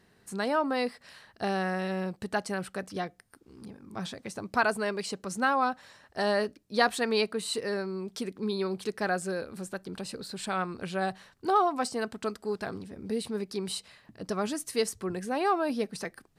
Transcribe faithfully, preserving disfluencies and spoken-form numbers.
znajomych, e, pytacie na przykład jak, nie wiem, wasza jakaś tam para znajomych się poznała. E, ja przynajmniej jakoś e, kil, minimum kilka razy w ostatnim czasie usłyszałam, że no właśnie na początku tam, nie wiem, byliśmy w jakimś towarzystwie wspólnych znajomych i jakoś tak